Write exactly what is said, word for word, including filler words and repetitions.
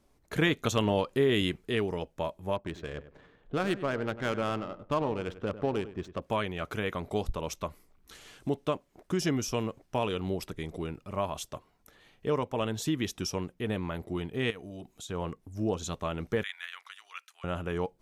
Kreikka sanoo ei, Eurooppa vapisee. Lähipäivinä käydään taloudellista ja poliittista painia Kreikan kohtalosta, mutta kysymys on paljon muustakin kuin rahasta. Eurooppalainen sivistys on enemmän kuin E U, se on vuosisatainen perinne, jonka juuret voi nähdä jo